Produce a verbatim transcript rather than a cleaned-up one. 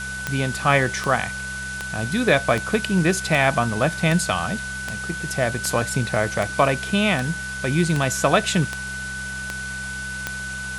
the entire track. I do that by clicking this tab on the left-hand side. I click the tab, it selects the entire track, but I can, by using my selection